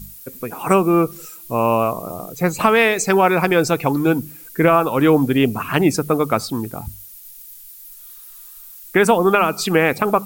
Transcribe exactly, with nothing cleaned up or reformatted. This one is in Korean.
또 여러 그 어, 사회 생활을 하면서 겪는 그러한 어려움들이 많이 있었던 것 같습니다. 그래서 어느 날 아침에 창밖